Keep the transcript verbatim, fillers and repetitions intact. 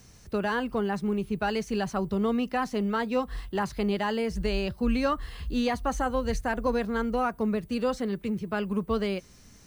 electoral con las municipales y las autonómicas en mayo, las generales de julio, y has pasado de estar gobernando a convertiros en el principal grupo de